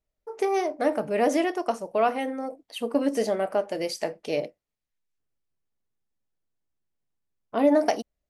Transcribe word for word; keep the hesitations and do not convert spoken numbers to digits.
で、なんかブラジルとかそこら辺の植物じゃなかったでしたっけ？あれなんかい